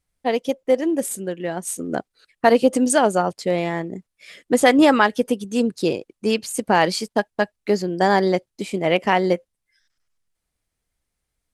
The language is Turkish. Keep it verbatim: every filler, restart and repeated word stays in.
hareketlerini de sınırlıyor aslında. Hareketimizi azaltıyor yani. Mesela niye markete gideyim ki deyip siparişi tak tak gözünden hallet, düşünerek hallet.